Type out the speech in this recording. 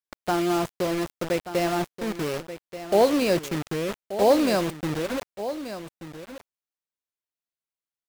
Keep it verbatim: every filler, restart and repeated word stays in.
rahatsız olmasını bekleyemezsin ki. Olmuyor çünkü. Olmuyor musun diyorum. Olmuyor musun diyorum.